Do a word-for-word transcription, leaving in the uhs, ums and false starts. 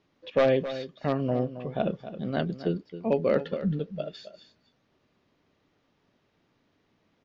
Tribes are known to have inhabited Alberta in the past.